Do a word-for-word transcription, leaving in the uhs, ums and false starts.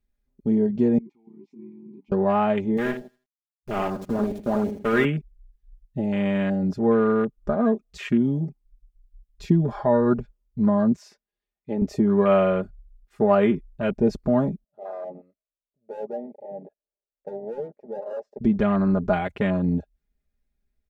We are getting towards the end of July here, um, twenty twenty-three, and we're about two, two hard months into uh, flight at this point, um, building, and the work that has to be done on the back end